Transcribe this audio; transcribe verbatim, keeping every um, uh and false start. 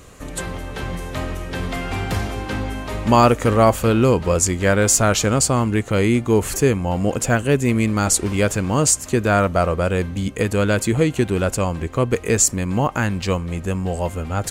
مارک رافالو بازیگر سرشناس آمریکایی گفته ما معتقدیم این مسئولیت ماست که در برابر بی‌عدالتی هایی که دولت آمریکا به اسم ما انجام میده مقاومت